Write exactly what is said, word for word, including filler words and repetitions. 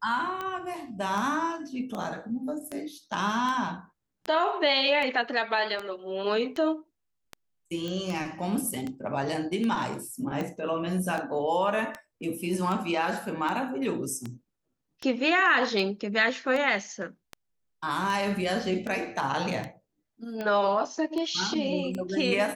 Ah, verdade, Clara, como você está? Tô bem, aí tá trabalhando muito. Sim, é como sempre, trabalhando demais, mas pelo menos agora eu fiz uma viagem, foi maravilhoso. Que viagem? Que viagem foi essa? Ah, eu viajei para a Itália. Nossa, que Amiga, eu ganhei chique.